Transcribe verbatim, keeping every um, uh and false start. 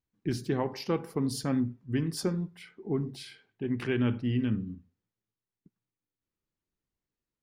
ist die Hauptstadt von Saint Vincent und den Grenadinen.